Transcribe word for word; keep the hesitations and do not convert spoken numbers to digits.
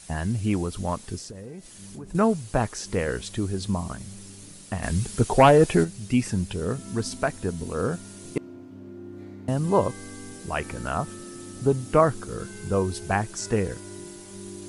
and he was wont to say, with no backstairs to his mind, and the quieter, decenter, respectabler, and look, like enough, the darker those backstairs.